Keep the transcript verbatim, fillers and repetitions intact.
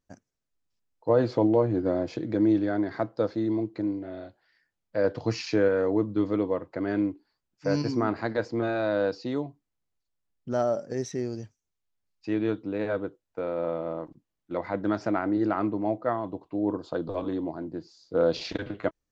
كويس والله، ده شيء جميل يعني. حتى في ممكن آه، آه، تخش ويب ديفلوبر كمان، فتسمع عن امم. حاجة اسمها سيو. لا، ايه سيو دي؟ سيو دي اللي هي بت آه، لو حد مثلا عميل عنده موقع، دكتور، صيدلي، مهندس، آه، شركة